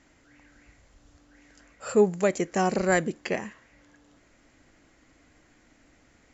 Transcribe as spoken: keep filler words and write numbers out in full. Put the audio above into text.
хватит арабика